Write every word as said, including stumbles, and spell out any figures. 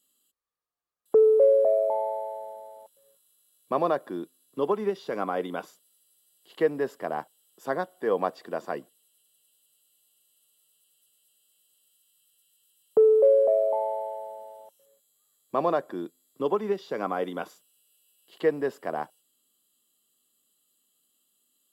まもなく上り列車が参ります。危険ですから下がってお待ちください。まもなく上り列車が参ります。危険ですから